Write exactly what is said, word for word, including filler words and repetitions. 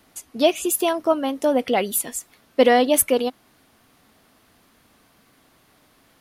Ya existía un convento de clarisas, pero ellas querían